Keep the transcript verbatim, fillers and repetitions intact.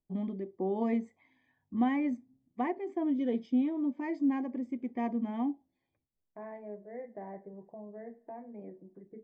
mundo depois, mas vai pensando direitinho, não faz nada precipitado não. Ai, é verdade, eu vou conversar mesmo, porque